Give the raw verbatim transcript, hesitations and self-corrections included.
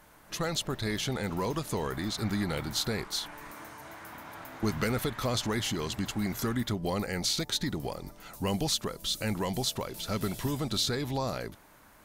transportation and road authorities in the United States. With benefit cost ratios between thirty to one and sixty to one, rumble strips and rumble stripes have been proven to save lives